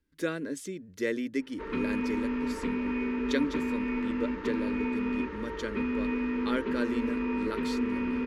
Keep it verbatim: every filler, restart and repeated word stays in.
ꯇ꯭ꯔꯥꯟ ꯑꯁꯤ ꯗꯦꯜꯂꯤꯗꯒꯤ ꯂꯥꯟꯖꯦꯜꯂꯛꯄꯁꯤꯡꯕꯨ ꯆꯪꯖꯐꯝ ꯄꯤꯕ ꯖꯂꯥꯂꯨꯗꯗꯤꯟꯒꯤ ꯃꯆꯥꯅꯨꯄꯥ ꯑꯔꯀꯥꯂꯤꯅ ꯂꯥꯛꯁꯤꯟꯂꯝꯃꯤ꯫